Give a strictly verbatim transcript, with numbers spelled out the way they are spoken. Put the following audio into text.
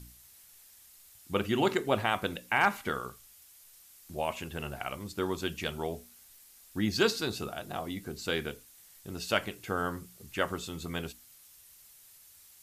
But if you look at what happened after Washington and Adams, there was a general resistance to that. Now, you could say that in the second term of Jefferson's administration,